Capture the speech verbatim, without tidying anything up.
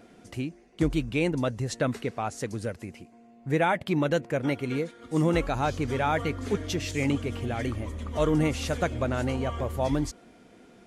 थी क्योंकि गेंद मध्य स्टंप के पास से गुजरती थी। विराट की मदद करने के लिए उन्होंने कहा कि विराट एक उच्च श्रेणी के खिलाड़ी हैं और उन्हें शतक बनाने या परफॉर्मेंस